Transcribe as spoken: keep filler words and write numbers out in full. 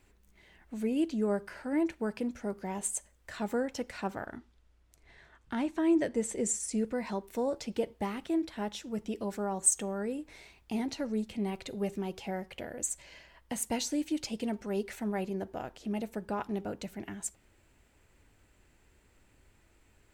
Read your current work in progress cover to cover. I find that this is super helpful to get back in touch with the overall story and to reconnect with my characters, especially if you've taken a break from writing the book. You might have forgotten about different aspects.